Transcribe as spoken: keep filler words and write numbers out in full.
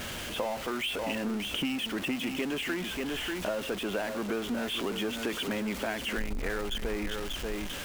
offers in key strategic industries, uh, such as agribusiness, logistics, manufacturing, aerospace,